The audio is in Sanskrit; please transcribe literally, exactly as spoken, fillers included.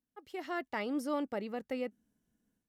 अस्माभ्यः टैम् ज़ोन् परिवर्तयत्।